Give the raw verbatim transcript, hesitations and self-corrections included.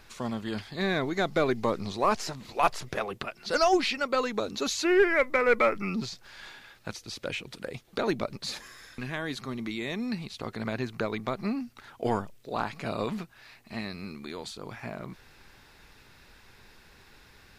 in front of you. Yeah, we got belly buttons. Lots of, lots of belly buttons. An ocean of belly buttons. A sea of belly buttons. That's the special today. Belly buttons. And Harry's going to be in. He's talking about his belly button, or lack of. And we also have